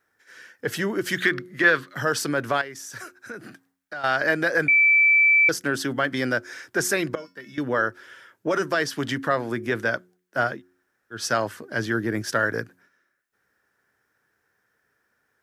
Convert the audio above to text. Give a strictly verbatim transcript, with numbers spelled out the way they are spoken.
If you if you could give her some advice, uh, and and listeners who might be in the, the same boat that you were, what advice would you probably give that uh, yourself as you're getting started?